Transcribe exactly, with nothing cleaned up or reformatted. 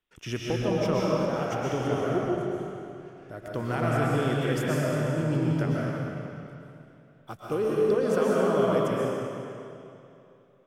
Čiže potom, čo hráč odohrá huk, tak to narazenie je trestané dvomi minútami. A to je, to je zaujímavá vec.